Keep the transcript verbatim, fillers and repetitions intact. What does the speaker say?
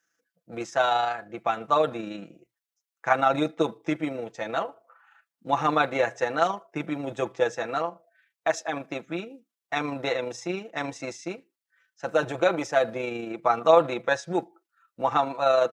bisa dipantau di kanal YouTube T V M U Channel, Muhammadiyah Channel, T V M U Jogja Channel, S M T V, M D M C, M C C, serta juga bisa dipantau di Facebook Muhammad,